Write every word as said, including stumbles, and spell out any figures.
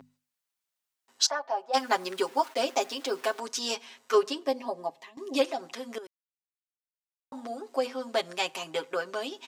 Sau thời gian làm nhiệm vụ quốc tế tại chiến trường Campuchia, cựu chiến binh Hồ Ngọc Thắng với lòng thương người, mong muốn quê hương mình ngày càng được đổi mới,